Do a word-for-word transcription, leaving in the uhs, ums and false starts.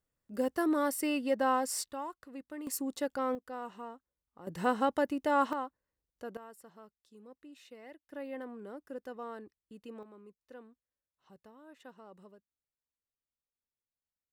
गतमासे यदा स्टाक् विपणिसूचकाङ्काः अधः पतिताः तदा सः किमपि शेर् क्रयणं न कृतवान् इति मम मित्रं हताशः अभवत्।